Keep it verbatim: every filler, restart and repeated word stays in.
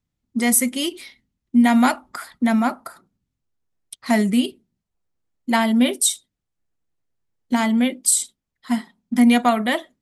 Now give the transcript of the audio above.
जैसे कि नमक, नमक, हल्दी, लाल मिर्च, लाल मिर्च, ह- धनिया पाउडर,